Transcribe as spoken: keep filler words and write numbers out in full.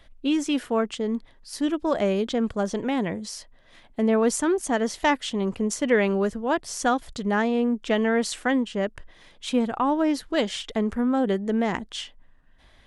easy fortune, suitable age, and pleasant manners, and there was some satisfaction in considering with what self-denying, generous friendship she had always wished and promoted the match.